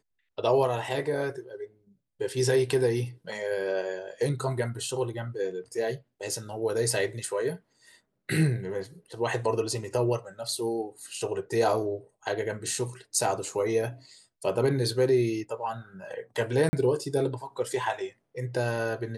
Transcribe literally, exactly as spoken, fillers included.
ادور على حاجه تبقى بين- يبقى في زي كده ايه انكم جنب الشغل جنب بتاعي، بحيث ان هو ده يساعدني شويه. الواحد برضه لازم يطور من نفسه في الشغل بتاعه، حاجه جنب الشغل تساعده شويه. فده بالنسبه لي طبعا كبلان دلوقتي، ده اللي بفكر فيه حاليا. انت